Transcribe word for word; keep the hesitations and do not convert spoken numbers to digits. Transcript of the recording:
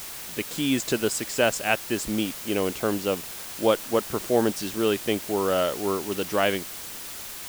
the keys to the success at this meet, you know, in terms of what, what performances really think were, uh, were, were the driving